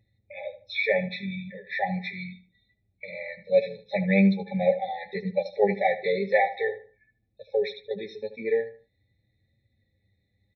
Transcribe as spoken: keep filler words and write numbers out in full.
uh, Shang-Chi or Shang-Chi and The Legend of the Ten Rings will come out on Disney Plus forty-five days after the first release of the theater.